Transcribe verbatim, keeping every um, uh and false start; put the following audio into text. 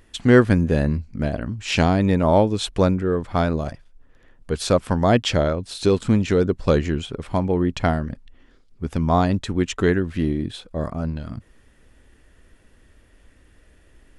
Smirven then, madam, shine in all the splendor of high life, but suffer my child still to enjoy the pleasures of humble retirement, with a mind to which greater views are unknown.